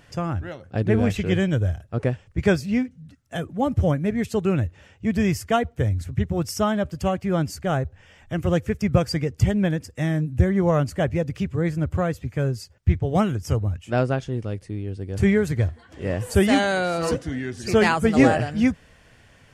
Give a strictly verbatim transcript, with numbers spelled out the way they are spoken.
time. Really? I do. Maybe we actually. should get into that. Okay. Because you, at one point, maybe you're still doing it. You do these Skype things where people would sign up to talk to you on Skype, and for like fifty bucks, they get ten minutes, and there you are on Skype. You had to keep raising the price because people wanted it so much. That was actually like two years ago. Two years ago. Yeah. So, so you. So two years ago. So, but you, you